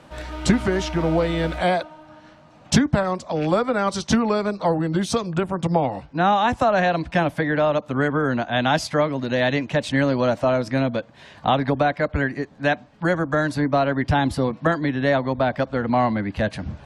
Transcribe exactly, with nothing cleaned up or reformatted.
Two fish going to weigh in at two pounds, eleven ounces, two eleven. Are we going to do something different tomorrow? No, I thought I had them kind of figured out up the river, and, and I struggled today. I didn't catch nearly what I thought I was going to, but I'll go back up there. It, that river burns me about every time, so it burnt me today. I'll go back up there tomorrow and maybe catch them.